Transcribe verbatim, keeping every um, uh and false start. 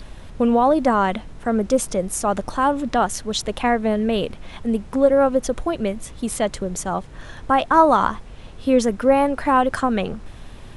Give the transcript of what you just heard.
When Wally Dodd, from a distance, saw the cloud of dust which the caravan made, and the glitter of its appointments, he said to himself, "By Allah, here's a grand crowd coming."